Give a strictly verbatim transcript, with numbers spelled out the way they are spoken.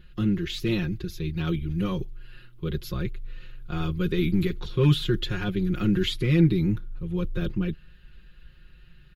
understand, to say now you know what it's like, uh, but that you can get closer to having an understanding of what that might